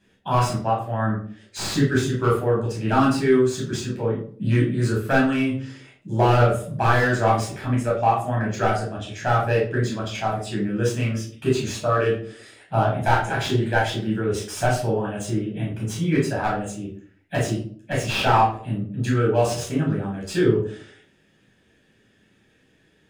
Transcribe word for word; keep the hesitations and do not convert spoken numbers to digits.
awesome platform, super, super affordable to get onto, super, super user-friendly. A lot of buyers are obviously coming to the platform, and it drives a bunch of traffic, brings you a bunch of traffic to your new listings, gets you started. Uh, in fact, actually, you could actually be really successful on Etsy and continue to have an Etsy, Etsy, Etsy shop and, and do really well sustainably on there too.